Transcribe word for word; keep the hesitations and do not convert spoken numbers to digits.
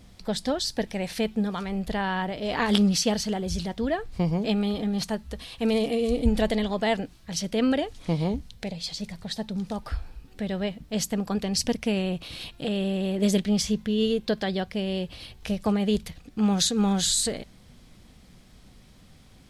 costós, perquè de fet no vam entrar eh, a l'iniciar-se la legislatura, uh-huh. hem, hem, estat, hem entrat en el govern al setembre, uh-huh. però això sí que ha costat un poc. Però bé, estem contents perquè eh, des del principi tot allò que, que com he dit, mos... mos eh,